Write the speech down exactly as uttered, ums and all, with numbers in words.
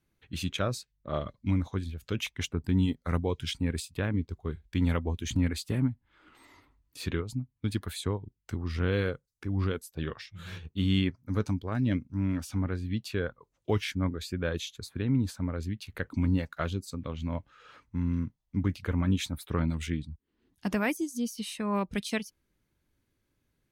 И сейчас э, мы находимся в точке, что ты не работаешь нейросетями, такой, ты не работаешь нейросетями. Серьезно? Ну, типа, все, ты уже, ты уже отстаешь. Mm-hmm. И в этом плане м, саморазвитие очень много съедает сейчас времени. Саморазвитие, как мне кажется, должно м, быть гармонично встроено в жизнь. А давайте здесь еще прочертим